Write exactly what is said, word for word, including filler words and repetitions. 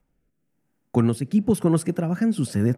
Con los equipos con los que trabajan sucede